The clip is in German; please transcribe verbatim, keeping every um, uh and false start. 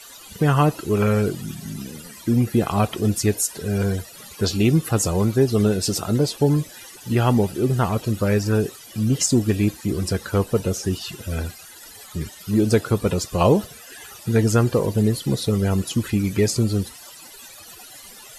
mehr hat oder irgendwie Art uns jetzt äh, das Leben versauen will, sondern es ist andersrum. Wir haben auf irgendeine Art und Weise nicht so gelebt, wie unser Körper das sich, äh, wie unser Körper das braucht, unser gesamter Organismus, sondern wir haben zu viel gegessen, sind